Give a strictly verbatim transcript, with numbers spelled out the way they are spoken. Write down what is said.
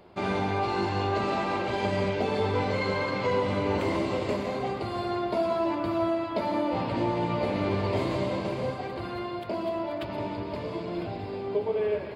ここで